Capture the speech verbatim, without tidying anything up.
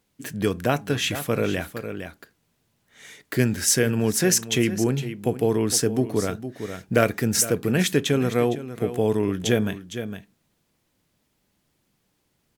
deodată și fără leac. Când se înmulțesc cei buni, poporul se bucură, dar când stăpânește cel rău, poporul geme.